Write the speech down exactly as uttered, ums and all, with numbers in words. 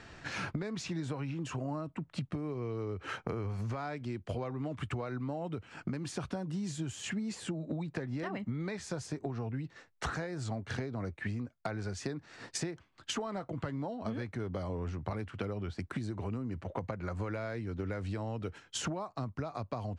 Même si les origines sont un tout petit peu euh, euh, vagues et probablement plutôt allemandes, même certains disent suisse ou, ou italienne, ah oui. mais ça c'est aujourd'hui très ancré dans la cuisine alsacienne. C'est soit un accompagnement mmh. avec, euh, bah, je parlais tout à l'heure de ces cuisses de grenouille, mais pourquoi pas de la volaille, de la viande, soit un plat à part entière.